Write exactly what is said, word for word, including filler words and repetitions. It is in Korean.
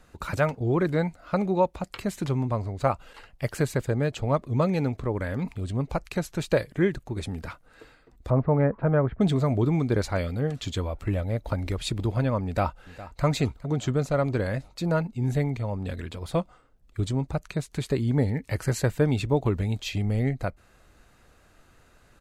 가장 오래된 한국어 팟캐스트 전문 방송사 엑스에스에프엠의 종합 음악 예능 프로그램 요즘은 팟캐스트 시대를 듣고 계십니다. 방송에 참여하고 싶은 지구상 모든 분들의 사연을 주제와 분량에 관계없이 모두 환영합니다. 당신 혹은 주변 사람들의 진한 인생 경험 이야기를 적어서 요즘은 팟캐스트 시대 이메일 엑스에스에프엠 이십오 골뱅이 지메일 닷